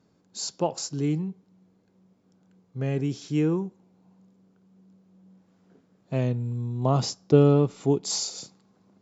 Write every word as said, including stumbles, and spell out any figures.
Sportslink Mediheal and MasterFoods